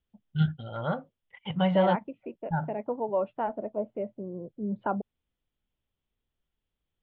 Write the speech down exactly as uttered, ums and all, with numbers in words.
Aham. Mas ela. Será que fica, Ah, será que eu vou gostar? Será que vai ser assim um sabor?